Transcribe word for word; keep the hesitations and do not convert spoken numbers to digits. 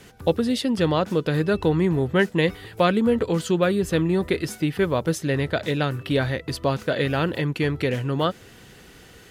Opposition जमात मुत्तहिदा कौमी movement ने parliament और सूबाई असेंबलियों के इस्तीफे वापस लेने का ऐलान किया है। इस बात का ऐलान एम क्यू एम के रहनुमा